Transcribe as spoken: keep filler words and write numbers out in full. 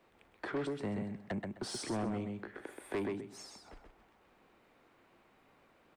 Christian and Islamic faiths.